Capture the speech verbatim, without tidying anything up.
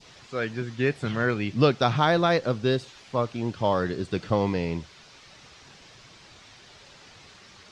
It's like, just gets him early. Look, the highlight of this fucking card is the co-main.